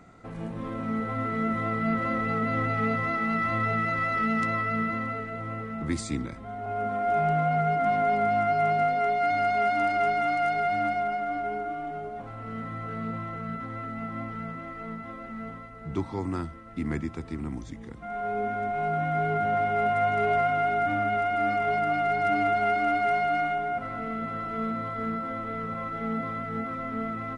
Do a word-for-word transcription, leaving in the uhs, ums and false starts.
Visine. Duhovna i meditativna muzika.